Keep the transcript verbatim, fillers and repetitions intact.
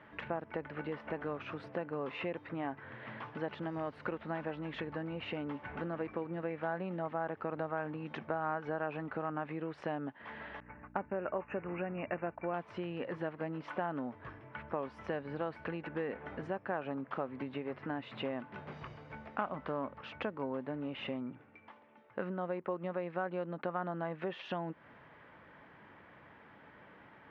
czwartek dwudziestego szóstego sierpnia. Zaczynamy od skrótu najważniejszych doniesień. W Nowej Południowej Walii nowa rekordowa liczba zarażeń koronawirusem. Apel o przedłużenie ewakuacji z Afganistanu. W Polsce wzrost liczby zakażeń COVID dziewiętnaście. A oto szczegóły doniesień. W Nowej Południowej Walii odnotowano najwyższą